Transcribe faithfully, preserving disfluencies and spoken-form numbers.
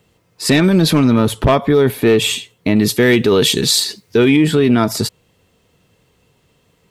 Salmon is one of the most popular fish and is very delicious, though usually not sustainable.